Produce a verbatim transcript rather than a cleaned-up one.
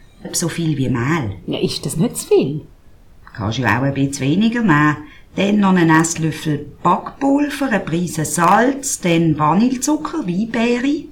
So viel wie Mehl. Ja, ist das nicht zu viel? Kannst du ja auch ein bisschen weniger nehmen. Dann noch einen Esslöffel Backpulver, eine Prise Salz, dann Vanillezucker, Weinbeere,